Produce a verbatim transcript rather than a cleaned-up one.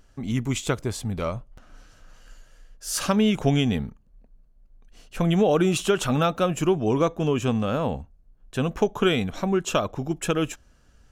이 부 시작됐습니다. 삼이공이 님, 형님은 어린 시절 장난감 주로 뭘 갖고 노셨나요? 저는 포크레인, 화물차, 구급차를 주...